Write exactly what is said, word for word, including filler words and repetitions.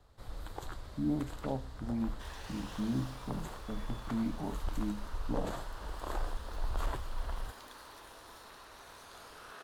Most of which is used for specialty or is flour.